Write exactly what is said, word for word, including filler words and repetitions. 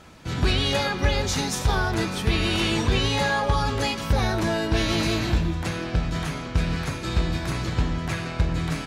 We are branches from a tree. We are one big family.